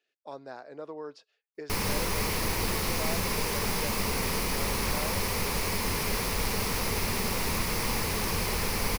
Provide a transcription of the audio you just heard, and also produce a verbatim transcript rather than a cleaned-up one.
on that. In other words, is